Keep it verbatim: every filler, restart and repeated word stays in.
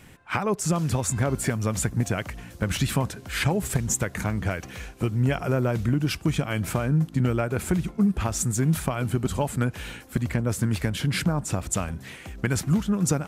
Hallo zusammen, Thorsten Kabitz hier am Samstagmittag. Beim Stichwort Schaufensterkrankheit würden mir allerlei blöde Sprüche einfallen, die nur leider völlig unpassend sind, vor allem für Betroffene. Für die kann das nämlich ganz schön schmerzhaft sein. Wenn das Blut in unseren